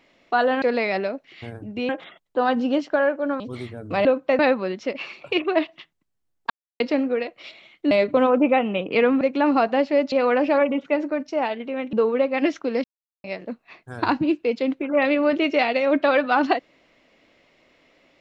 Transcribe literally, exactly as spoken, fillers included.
পালানো চলে গেল। হ্যাঁ, দিয়ে তোমার জিজ্ঞেস করার কোনো অধিকার নেই। মানে লোকটা ভাবে বলছে। এবার পেছন করে মানে কোনো অধিকার নেই, এরকম দেখলাম হতাশ হয়েছে, ওরা সবাই ডিসকাস করছে, আলটিমেট দৌড়ে কেন স্কুলে গেল। হ্যাঁ, আমি পেছন ফিরে আমি বলছি যে আরে ওটা ওর বাবা।